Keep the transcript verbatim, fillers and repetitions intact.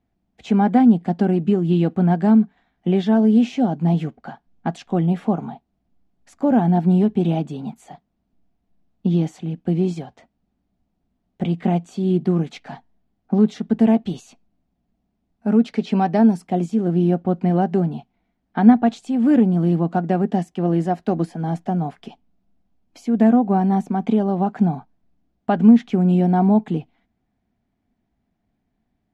В чемодане, который бил ее по ногам, лежала еще одна юбка от школьной формы. Скоро она в нее переоденется. Если повезет. «Прекрати, дурочка. Лучше поторопись». Ручка чемодана скользила в ее потной ладони. Она почти выронила его, когда вытаскивала из автобуса на остановке. Всю дорогу она смотрела в окно. Подмышки у нее намокли.